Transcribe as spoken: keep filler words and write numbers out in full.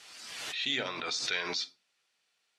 He understands.